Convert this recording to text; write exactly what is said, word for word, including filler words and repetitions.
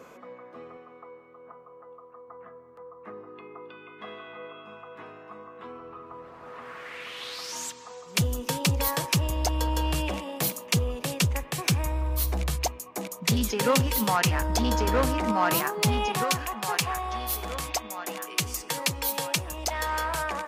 DJ Rohit Maurya DJ Rohit Maurya DJ Rohit Maurya DJ Rohit Maurya